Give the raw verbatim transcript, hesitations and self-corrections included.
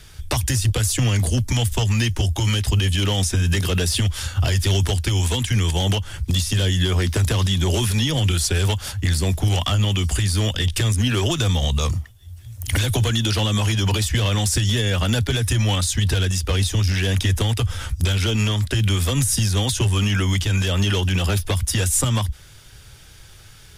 Participation, un groupement formé pour commettre des violences et des dégradations a été reporté au vingt-huit novembre. D'ici là, il leur est interdit de revenir en Deux-Sèvres. Ils encourent un an de prison et quinze mille euros d'amende. La compagnie de gendarmerie de Bressuire a lancé hier un appel à témoins suite à la disparition jugée inquiétante d'un jeune Nantais de vingt-six ans survenu le week-end dernier lors d'une rave party à Saint-Martin.